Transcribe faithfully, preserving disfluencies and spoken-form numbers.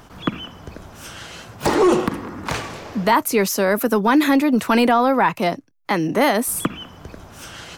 That's your serve with a one hundred twenty dollars racket. And this